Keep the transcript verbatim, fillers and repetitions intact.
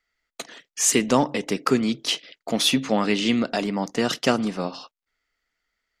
Ses dents étaient coniques, conçues pour un régime alimentaire carnivore.